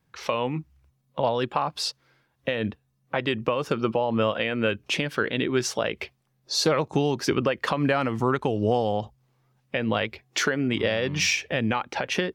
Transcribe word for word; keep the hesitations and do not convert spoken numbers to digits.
foam lollipops, and I did both of the ball mill and the chamfer, and it was like so cool because it would like come down a vertical wall and like trim the edge and not touch it.